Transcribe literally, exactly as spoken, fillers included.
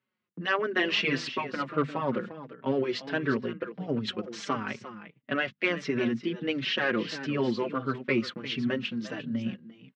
Now and then she has spoken of her father, always tenderly, but always with a sigh, and I fancy that a deepening shadow steals over her face when she mentions that name.